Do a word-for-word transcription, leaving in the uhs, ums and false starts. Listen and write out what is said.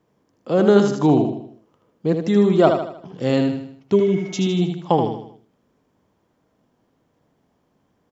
Ernest Goh, Matthew Yap, and Tung Chye Hong.